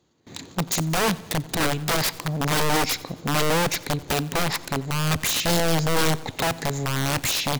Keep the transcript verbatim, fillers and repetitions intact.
У тебя тупая душка, вонючка, вонючкой, подушкой, вообще не знаю, кто ты вообще.